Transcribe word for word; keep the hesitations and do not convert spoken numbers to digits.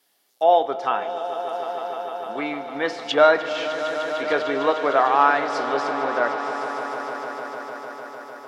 all the time. We misjudge because we look with our eyes and listen with our